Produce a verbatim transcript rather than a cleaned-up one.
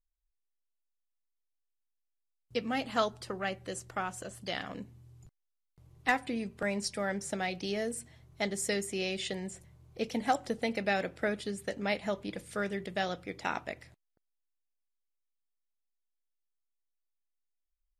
It might help to write this process down. After you've brainstormed some ideas and associations, it can help to think about approaches that might help you to further develop your topic.